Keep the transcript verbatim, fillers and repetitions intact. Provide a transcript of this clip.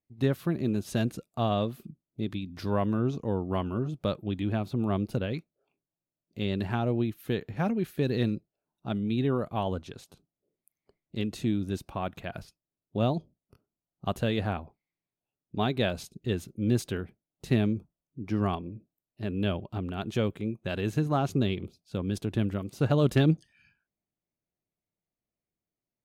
different in the sense of maybe drummers or rummers, but we do have some rum today. And how do we fit, how do we fit in a meteorologist into this podcast? Well, I'll tell you how. My guest is Mister Tim Drum. And no, I'm not joking. That is his last name. So Mister Tim Drum. So hello, Tim.